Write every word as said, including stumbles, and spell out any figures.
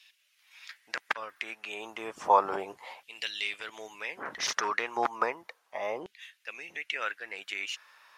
The party gained a following in the labor movement, student movement, and community organizations.